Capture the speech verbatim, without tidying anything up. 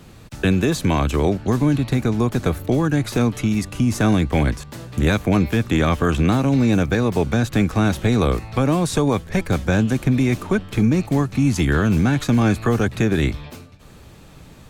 In this module, we're going to take a look at the Ford X L T's key selling points. The F one fifty offers not only an available best-in-class payload, but also a pickup bed that can be equipped to make work easier and maximize productivity.